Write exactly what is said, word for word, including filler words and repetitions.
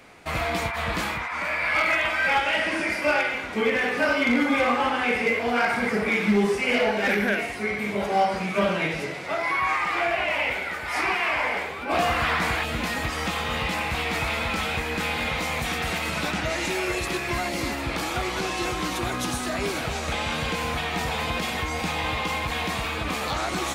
We're going to tell you who we are nominated on our Twitter feed. You will see it on there. The next three people are to be nominated.